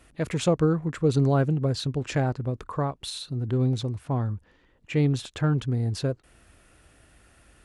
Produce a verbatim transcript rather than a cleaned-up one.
After supper, which was enlivened by simple chat about the crops and the doings on the farm, James turned to me and said,